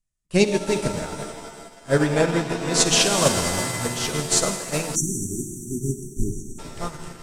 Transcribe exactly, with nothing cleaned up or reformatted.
Came to think about it, I remembered that Missus Shalimar had shown some anxiety to